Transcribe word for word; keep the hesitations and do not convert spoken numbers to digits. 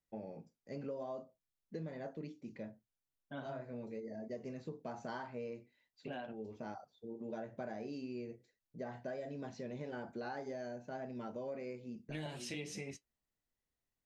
englobado de manera turística, ¿sabes? Ajá, Como que ya, ya tiene sus pasajes, sus, claro. o sea, sus lugares para ir, ya está, hay animaciones en la playa, ¿sabes? Animadores y Ah, tal. sí, sí.